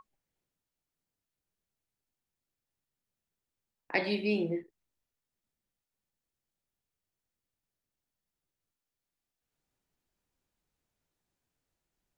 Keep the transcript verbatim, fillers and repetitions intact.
Adivinha?